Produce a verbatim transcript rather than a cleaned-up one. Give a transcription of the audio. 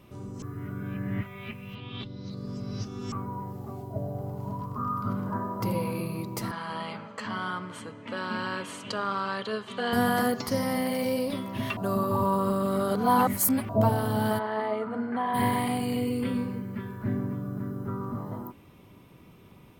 Daytime comes at the start of the day, nor love's not by the night.